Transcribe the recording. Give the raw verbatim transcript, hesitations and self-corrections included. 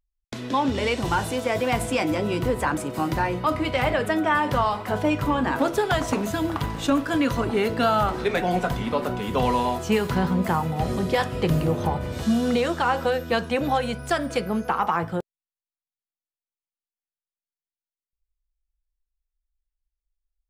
我唔理你同馬小姐有啲咩私人恩怨，都要暫時放低。我決定喺度增加一個 cafe corner。我真係誠心想跟你學嘢㗎。你咪幫得幾多得幾多咯。只要佢肯教我，我一定要學。唔了解佢，又點可以真正咁打敗佢？